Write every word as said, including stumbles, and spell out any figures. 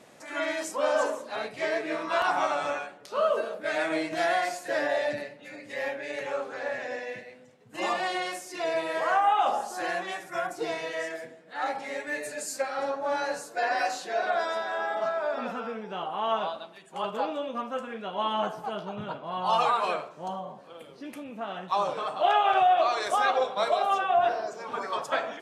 Christmas, I gave you my heart. The very next day, you gave it away. This year, oh! Save me from tears. I give it to someone special. 감사드립니다. 아, 와, 너무너무 감사드립니다. 와, 진짜 저는 와, 와, 심쿵사 했습니다. 아, 예, 새해 복 많이 받으세요. 새해 복 많이 받으세요.